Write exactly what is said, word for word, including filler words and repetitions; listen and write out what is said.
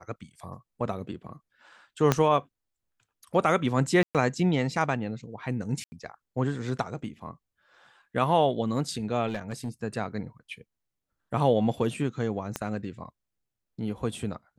个比方，我打个比方，就是说，我打个比方，接下来今年下半年的时候，我还能请假，我就只是打个比方，然后我能请个两个星期的假跟你回去，然后我们回去可以玩三个地方，你会去哪？